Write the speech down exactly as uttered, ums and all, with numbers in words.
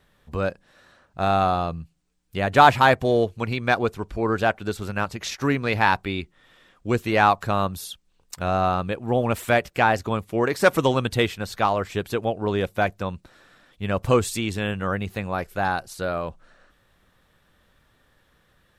But, um, yeah, Josh Heupel, when he met with reporters after this was announced, extremely happy with the outcomes. Um, it won't affect guys going forward, except for the limitation of scholarships. It won't really affect them, you know, postseason or anything like that. So,